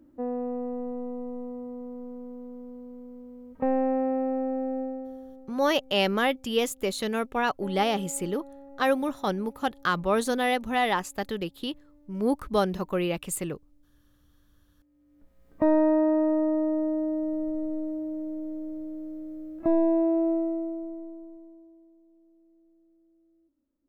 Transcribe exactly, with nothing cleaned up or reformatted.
মই M. R. T. S. ষ্টেচনৰ পৰা ওলাই আহিছিলো আৰু মোৰ সন্মুখত আৱৰ্জনাৰে ভৰা ৰাস্তাটো দেখি মুখ বন্ধ কৰি ৰাখিছিলোঁ।